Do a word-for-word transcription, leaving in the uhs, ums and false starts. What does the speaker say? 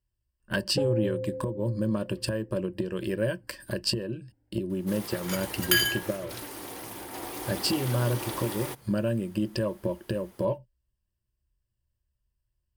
Aciu ryeyo kikopo me mato cai pa lutito irek acel i wi meja ma kiyubo ki bao. Aci maro kikopo ma rangigi te opok te opok.